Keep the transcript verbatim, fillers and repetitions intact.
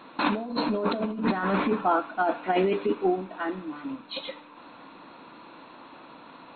Most notably, Gramercy Park are privately owned and managed.